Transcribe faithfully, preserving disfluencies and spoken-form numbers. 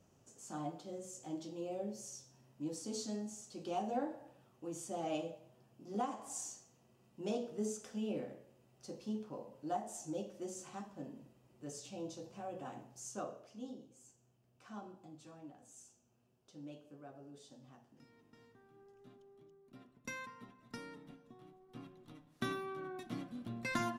scientists, engineers, musicians together, we say, let's make this clear to people. Let's make this happen, this change of paradigm. So please come and join us to make the revolution happen.